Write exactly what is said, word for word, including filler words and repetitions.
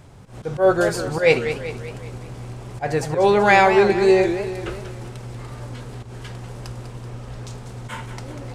The burger is ready. I just roll around really good.